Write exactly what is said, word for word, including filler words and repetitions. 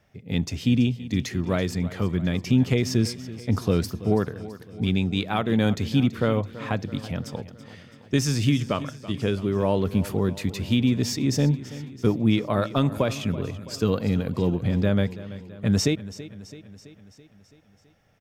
in Tahiti due to rising COVID nineteen cases and closed the border, meaning the Outerknown Tahiti Pro had to be canceled. This is a huge bummer because we were all looking forward to Tahiti this season, but we are unquestionably still in a global pandemic, and the safety